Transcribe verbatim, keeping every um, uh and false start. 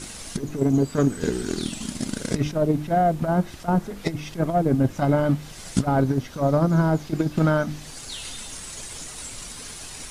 به طور مثال اشاره کرد، بحث بحث اشتغال مثلا ورزشکاران هست که بتونن